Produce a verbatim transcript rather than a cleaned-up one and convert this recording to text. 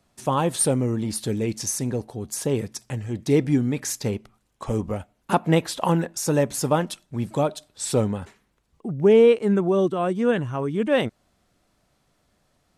five, Soma released her latest single called Say It and her debut mixtape, Cobra. Up next on Celeb Savant, we've got Soma. Where in the world are you and how are you doing?